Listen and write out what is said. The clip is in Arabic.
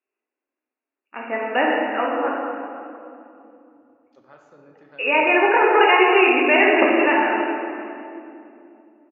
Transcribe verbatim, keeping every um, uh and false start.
عشان بس اول مرة. طب حاسه ان انت يعني انا ممكن اتفرج عليه تاني فاهم بس لا